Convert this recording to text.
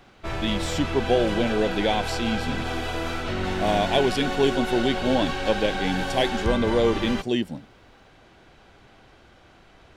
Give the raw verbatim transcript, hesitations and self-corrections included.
The Super Bowl winner of the offseason. Uh, I was in Cleveland for week one of that game. The Titans were on the road in Cleveland.